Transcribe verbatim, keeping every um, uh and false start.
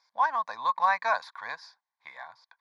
"Why don't they look like us, Chris?" he asked.